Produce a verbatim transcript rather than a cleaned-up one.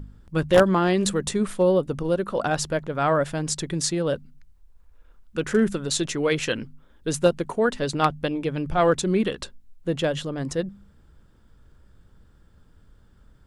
But their minds were too full of the political aspect of our offense to conceal it. The truth of the situation is that the court has not been given power to meet it, the judge lamented.